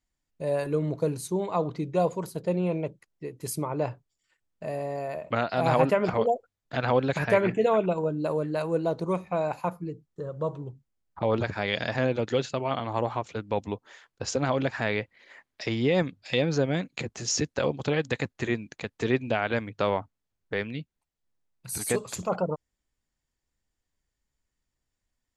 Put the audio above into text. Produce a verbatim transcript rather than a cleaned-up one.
آه، لأم كلثوم، أو تديها فرصة تانية إنك ت- تسمع لها. آه، ما انا آه، هقول هتعمل هقول- كده؟ انا هقول لك هتعمل حاجه. كده ولا ولا ولا ولا تروح آه، حفلة آه، بابلو؟ هقول لك حاجه، احنا لو دلوقتي طبعا انا هروح حفله بابلو. بس انا هقول لك حاجه، ايام ايام زمان كانت الست اول ما طلعت ده كانت ترند، كانت ترند عالمي طبعا. فاهمني؟ بس صو- كانت صوتها كان